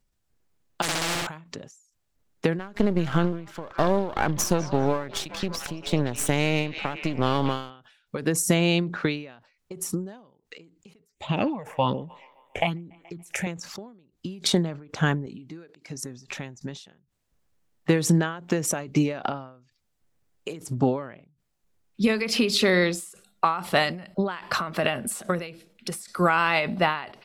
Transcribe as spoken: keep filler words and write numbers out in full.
of practice. They're not going to be hungry for, oh, I'm so bored. She keeps teaching the same pratiloma or the same kriya. It's no, it, it's powerful, and it's transforming each and every time that you do it because there's a transmission. There's not this idea of it's boring. Yoga teachers often lack confidence, or they describe that